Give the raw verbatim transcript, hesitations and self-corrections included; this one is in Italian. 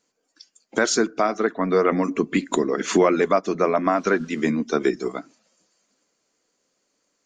Perse il padre quando era molto piccolo e fu allevato dalla madre divenuta vedova.